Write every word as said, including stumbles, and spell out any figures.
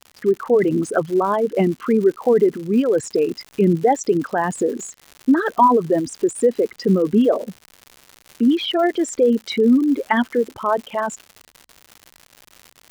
recordings of live and pre-recorded real estate investing classes, not all of them specific to Mobile. Be sure to stay tuned after the podcast